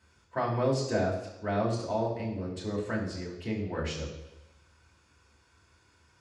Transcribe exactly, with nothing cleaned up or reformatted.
Cromwell's death roused all England to a frenzy of king worship.